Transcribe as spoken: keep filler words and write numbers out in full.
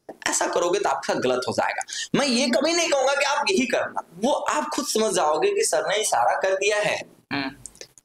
ऐसा करोगे तो आपका गलत हो जाएगा। मैं ये कभी नहीं कहूंगा कि आप यही करना, वो आप खुद समझ जाओगे कि सर ने इशारा कर दिया है